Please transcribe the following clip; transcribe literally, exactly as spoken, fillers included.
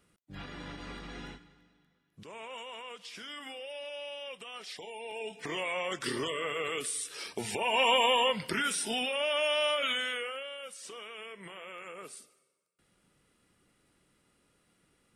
До чего дошел прогресс? Вам прислали эс эм эс.